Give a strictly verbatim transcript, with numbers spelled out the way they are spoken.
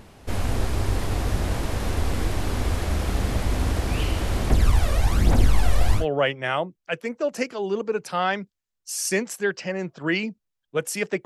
Right now, I think they'll take a little bit of time since they're ten and three. Let's see if they